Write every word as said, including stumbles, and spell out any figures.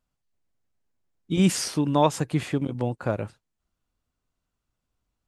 Isso, nossa, que filme bom, cara.